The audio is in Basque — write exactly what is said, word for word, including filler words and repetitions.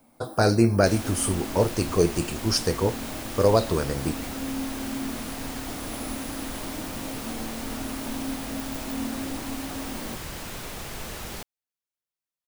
Baldin badituzu hortik goitik ikusteko, probatu hemendik.